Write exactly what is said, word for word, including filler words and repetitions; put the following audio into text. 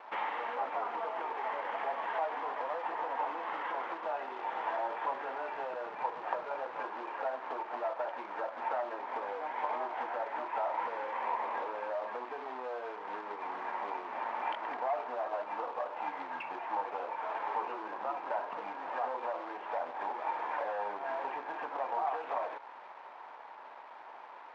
Tutaj kontenery pozostawione przez mieszkańców na takich zapisanych ludzkich arkuszach będziemy je uważnie analizować i być może tworzymy z nich taki program mieszkańców. Co się tyczy praworządności,